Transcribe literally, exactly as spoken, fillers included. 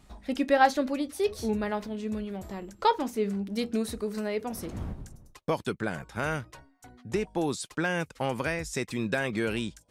Récupération politique ou malentendu monumental? Qu'en pensez-vous? Dites-nous ce que vous en avez pensé. Porte plainte, hein? Dépose plainte, en vrai, c'est une dinguerie.